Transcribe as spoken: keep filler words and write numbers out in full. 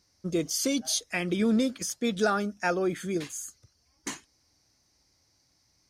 Painted seats and unique Speedline alloy wheels.